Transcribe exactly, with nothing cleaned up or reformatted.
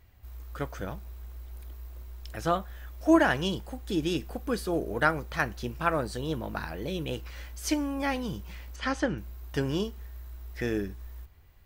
그렇고요. 그래서 호랑이, 코끼리, 코뿔소, 오랑우탄, 긴팔 원숭이, 뭐 말레이맥, 승냥이, 사슴 등이 그